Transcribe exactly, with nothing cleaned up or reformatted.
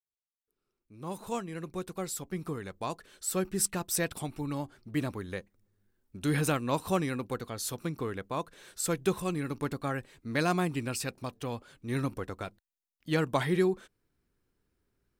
নশ নিৰানব্বৈ টকাৰ শ্বপিং কৰিলে পাওক ছয় পিচ কাপ ছেট সম্পূৰ্ণ বিনামূল্যে। দুই হাজাৰ নশ নিৰানব্বৈ টকাৰ শ্বপিং কৰিলে পাওক চৈধ্যশ নিৰানব্বৈ টকাৰ মেলামাইন ডিনাৰ ছেট মাত্ৰ নিৰানব্বৈ টকাত। ইয়াৰ বাহিৰেও